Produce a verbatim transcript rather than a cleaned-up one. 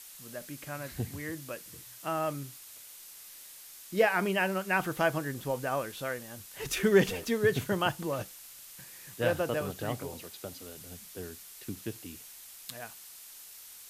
Would that be kind of weird? But, um, yeah, I mean, I don't know. Not for five hundred twelve dollars. Sorry, man. too rich, too rich for my blood. Yeah, I thought, I thought that was pretty cool. Ones were expensive. I think they're two fifty. Yeah.